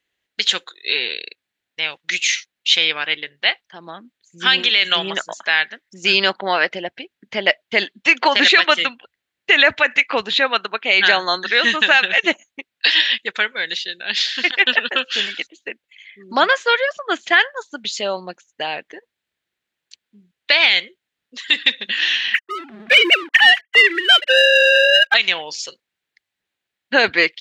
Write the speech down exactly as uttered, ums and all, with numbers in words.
Birçok e, ne o güç şeyi var elinde. Tamam. Zihin, Hangilerinin zihin, olmasını isterdin? Zihin okuma ve terapi. Tele, tele, te, konuşamadım. Telepati. Telepati konuşamadım. Bak heyecanlandırıyorsun sen beni. Yaparım öyle şeyler. Seni getirsin. Bana soruyorsun da sen nasıl bir şey olmak isterdin? Ben Anne olsun. Tabii ki.